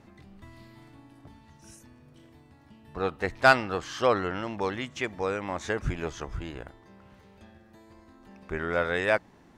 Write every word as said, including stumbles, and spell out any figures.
Protestando solo en un boliche podemos hacer filosofía. Pero la realidad